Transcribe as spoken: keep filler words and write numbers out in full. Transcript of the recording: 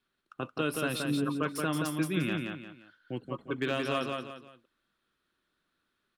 Hatta, Hatta sen, sen şimdi yaprak sarması dedin ya. Mutfakta biraz az